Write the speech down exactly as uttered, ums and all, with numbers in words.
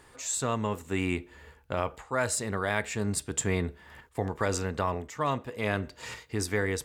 some of the uh, press interactions between former President Donald Trump and his various